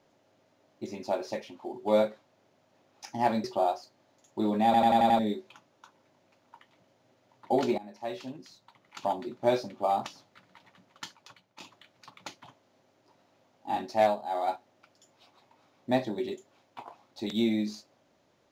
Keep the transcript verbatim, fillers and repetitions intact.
is inside a section called work. And having this class, we will now, now move all the annotations from the person class and tell our meta widget to use